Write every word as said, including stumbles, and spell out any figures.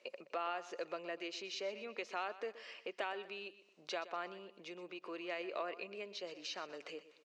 बास बांग्लादेशी शहरियों के साथ इतालवी, जापानी, जनूबी कोरियाई और इंडियन शहरी शामिल थे।